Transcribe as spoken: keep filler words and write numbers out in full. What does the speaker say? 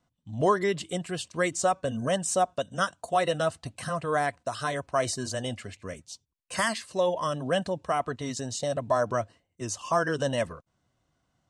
Mortgage interest rates up and rents up, but not quite enough to counteract the higher prices and interest rates. Cash flow on rental properties in Santa Barbara is harder than ever.